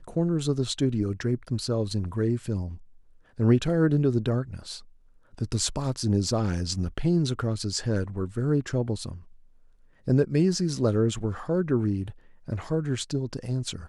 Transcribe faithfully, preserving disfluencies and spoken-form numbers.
corners of the studio draped themselves in gray film and retired into the darkness, that the spots in his eyes and the pains across his head were very troublesome, and that Maisie's letters were hard to read and harder still to answer.